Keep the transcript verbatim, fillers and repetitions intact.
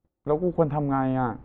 แล้วกูควรทำไงอ่ะ